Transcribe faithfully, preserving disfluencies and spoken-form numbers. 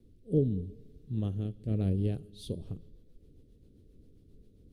Om Mahakaraya Soha.